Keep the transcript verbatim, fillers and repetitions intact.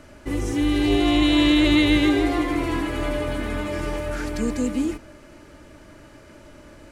Хто тобі